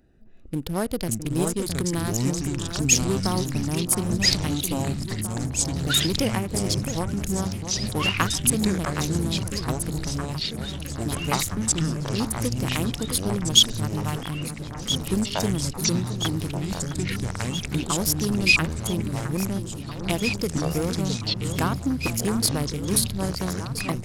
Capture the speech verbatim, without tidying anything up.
nimmt heute das Milesius-Gymnasium zum Schulbau von neunzehnhundertdreizehn. Das mittelalterliche Glockentor wurde achtzehnhunderteinundneunzig abgebrannt. Nach Westen bietet der eindrucksvolle Moschkarneval an, fünfzehnhundertfünf angelegt. Im ausgehenden achtzehnten Jahrhundert errichteten Bürger Garten- bzw. Lusthäuser auf